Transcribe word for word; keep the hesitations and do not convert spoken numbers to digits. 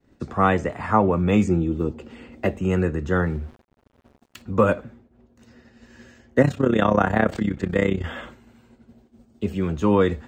surprised at how amazing you look at the end of the journey. But that's really all I have for you today. If you enjoyed,